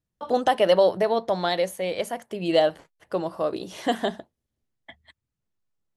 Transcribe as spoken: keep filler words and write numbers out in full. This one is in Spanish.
apunta que debo, debo tomar ese, esa actividad como hobby.